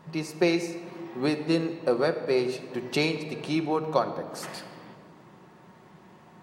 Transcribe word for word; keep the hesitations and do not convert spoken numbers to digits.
Empty space within a web page to change the keyboard context.